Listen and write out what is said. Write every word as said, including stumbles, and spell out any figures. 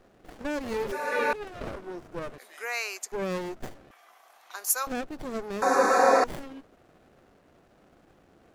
Not you. I was good. Great. Great. I'm so happy to have met you.